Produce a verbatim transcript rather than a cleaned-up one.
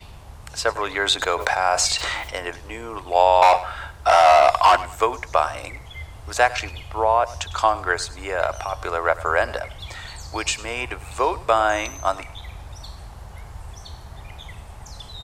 several years ago passed a new law uh, on vote buying. It was actually brought to Congress via a popular referendum, which made vote buying on the